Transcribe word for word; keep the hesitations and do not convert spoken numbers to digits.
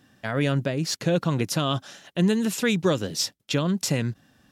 Gary on bass, Kirk on guitar, and then the three brothers, John, Tim